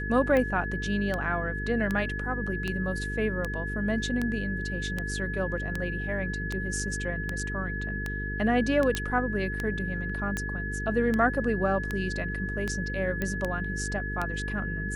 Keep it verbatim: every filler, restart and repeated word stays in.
Mowbray thought the genial hour of dinner might probably be the most favourable for mentioning the invitation of Sir Gilbert and Lady Harrington to his sister and Miss Torrington, an idea which probably occurred to him in consequence of the remarkably well-pleased and complacent air visible on his stepfather's countenance